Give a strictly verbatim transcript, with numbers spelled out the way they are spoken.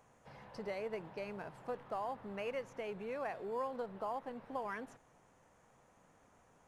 Today, the game of foot golf made its debut at World of Golf in Florence.